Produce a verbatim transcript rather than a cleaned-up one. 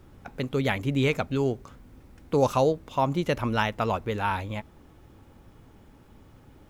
เป็นตัวอย่างที่ดีให้กับลูกตัวเขาพร้อมที่จะทำลายตลอดเวลาอย่างเงี้ย